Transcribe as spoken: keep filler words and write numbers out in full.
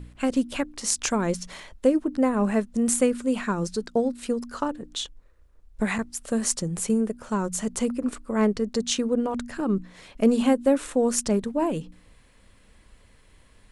Had he kept his tryst, they would now have been safely housed at Oldfield Cottage. Perhaps Thurston, seeing the clouds, had taken for granted that she would not come, and he had therefore stayed away.